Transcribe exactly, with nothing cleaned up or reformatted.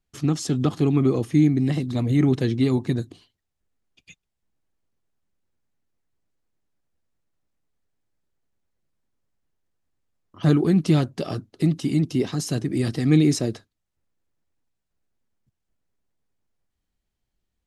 في نفس الضغط اللي هم بيبقوا فيه من ناحيه جماهير وتشجيع وكده. حلو. انت هت... هت... انت انت حاسه هتبقي هتعملي ايه ساعتها؟